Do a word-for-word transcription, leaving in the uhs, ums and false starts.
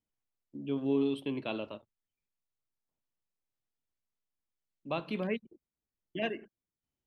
जो वो उसने निकाला था। बाकी भाई, यार